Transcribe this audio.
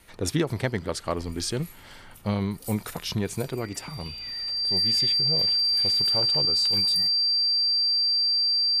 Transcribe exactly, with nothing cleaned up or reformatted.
Das ist wie auf dem Campingplatz gerade so ein bisschen. Ähm, und quatschen jetzt nett über Gitarren. So wie es sich gehört. Was total toll ist. Und